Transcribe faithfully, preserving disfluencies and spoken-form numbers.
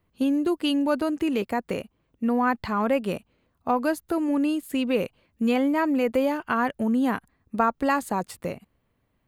ᱦᱤᱱᱫᱩ ᱠᱤᱝᱵᱚᱫᱚᱱᱛᱤ ᱞᱮᱠᱟᱛᱮ, ᱱᱚᱣᱟ ᱴᱷᱟᱣ ᱨᱮᱜᱮ ᱚᱜᱚᱥᱛᱚ ᱢᱩᱱᱤ ᱥᱤᱵᱮ ᱧᱮᱞᱧᱟᱢ ᱞᱮᱫᱮᱭᱟ ᱟᱨ ᱩᱱᱤᱭᱟᱜ ᱵᱟᱯᱞᱟ ᱥᱟᱹᱪᱛᱮ ᱾